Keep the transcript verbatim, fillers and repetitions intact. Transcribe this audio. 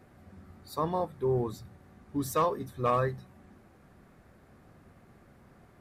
Some of those who saw it fled.